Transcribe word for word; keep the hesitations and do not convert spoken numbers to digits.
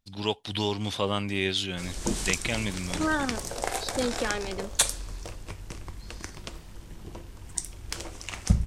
Grok bu doğru mu falan diye yazıyor hani. Denk gelmedim böyle. Ha, hiç denk gelmedim.